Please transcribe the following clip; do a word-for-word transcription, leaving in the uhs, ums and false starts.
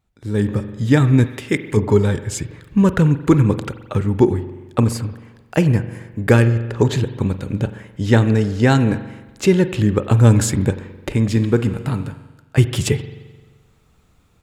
ꯂꯩꯕ ꯌꯥꯝꯅ ꯊꯦꯛꯄ ꯒꯣꯂꯥꯏ ꯑꯁꯤ ꯃꯇꯝ ꯄꯨꯝꯅꯃꯛꯇ ꯑꯔꯨꯕ ꯑꯣꯏ, ꯑꯃꯁꯨꯡ ꯑꯩꯅ ꯒꯥꯔꯤ ꯊꯧꯖꯤꯜꯂꯛꯄ ꯃꯇꯝꯗ ꯌꯥꯝꯅ ꯌꯥꯡꯅ ꯆꯦꯜꯂꯛꯂꯤꯕ ꯑꯉꯥꯡꯁꯤꯡꯗ ꯊꯦꯡꯖꯤꯟꯕꯒꯤ ꯃꯇꯥꯡꯗ ꯑꯩ ꯀꯤꯖꯩ꯫